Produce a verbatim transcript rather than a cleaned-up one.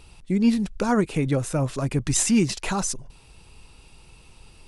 You needn't barricade yourself like a besieged castle.